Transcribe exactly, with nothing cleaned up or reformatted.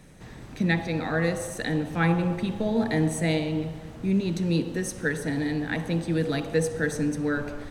connecting artists and finding people and saying, you need to meet this person and I think you would like this person's work.